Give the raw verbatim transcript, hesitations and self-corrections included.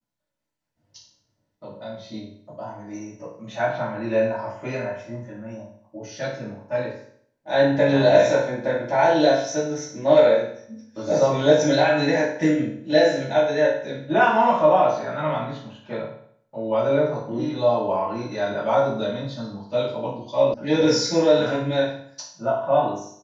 طب امشي، طب اعمل ايه، طب مش عارف اعمل ايه، لان حرفيا عشرين في المية والشكل مختلف. انت مش للاسف عارف. انت بتعلق في سد الصناره انت. اصل بالظبط. لازم القعده دي هتتم، لازم القعده دي هتتم. لا ما انا خلاص يعني انا ما عنديش مشكله. وبعدين لقيتها مم. طويله وعريض، يعني الابعاد الدايمنشنز مختلفه برضو خالص غير عن الصوره اللي في فاهم. دماغك. لا خالص.